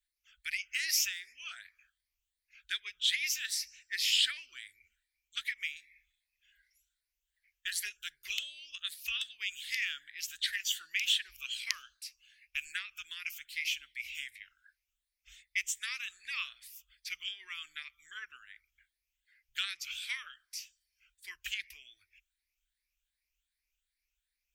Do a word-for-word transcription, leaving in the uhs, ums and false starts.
But he is saying what? That what Jesus is showing, look at me, is that the goal of following him is the transformation of the heart and not the modification of behavior. It's not enough to go around not murdering. God's heart for people